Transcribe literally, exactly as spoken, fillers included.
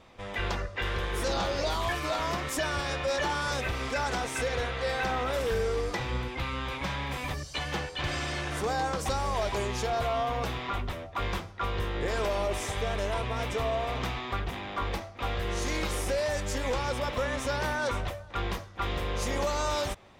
It's a long, long time, but I'm gonna sit in there with you. Swear I saw a green shadow. It was standing at my door. She said she was my princess. She was